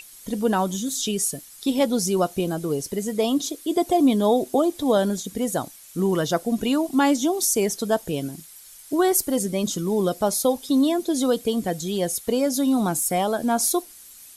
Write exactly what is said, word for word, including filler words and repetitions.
Tribunal de Justiça, que reduziu a pena do ex-presidente e determinou oito anos de prisão. Lula já cumpriu mais de um sexto da pena. O ex-presidente Lula passou quinhentos e oitenta dias preso em uma cela na Suprema